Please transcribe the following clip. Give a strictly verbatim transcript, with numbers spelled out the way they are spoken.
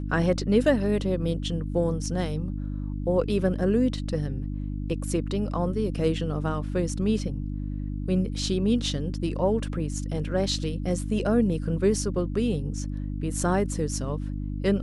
I had never heard her mention Vaughan's name or even allude to him, excepting on the occasion of our first meeting, when she mentioned the old priest and Rashleigh as the only conversable beings, besides herself, in